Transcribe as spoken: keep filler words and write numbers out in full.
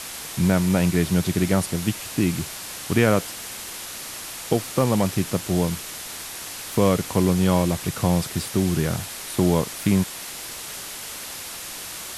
nämna en grej som jag tycker är ganska viktig. Och det är att ofta när man tittar på för kolonial afrikansk historia så finns